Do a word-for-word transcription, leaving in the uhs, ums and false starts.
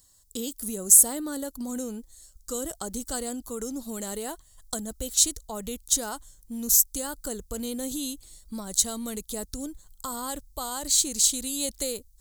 एक व्यवसाय मालक म्हणून, कर अधिकाऱ्यांकडून होणाऱ्या अनपेक्षित ऑडीटच्या नुसत्या कल्पनेनंही माझ्या मणक्यातून आरपार शिरशिरी येते.